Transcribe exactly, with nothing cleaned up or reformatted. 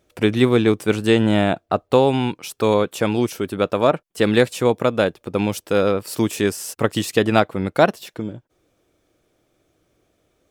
Справедливо ли утверждение о том, что чем лучше у тебя товар, тем легче его продать? Потому что в случае с практически одинаковыми карточками